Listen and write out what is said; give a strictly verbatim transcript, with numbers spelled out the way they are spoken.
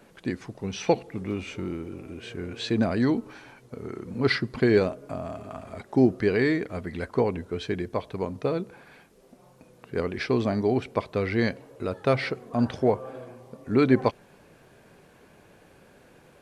Écoutez, il faut qu'on sorte de ce, ce scénario. Euh, moi, je suis prêt à, à, à coopérer avec l'accord du conseil départemental. C'est-à-dire les choses, en gros, se partager la tâche en trois. Le département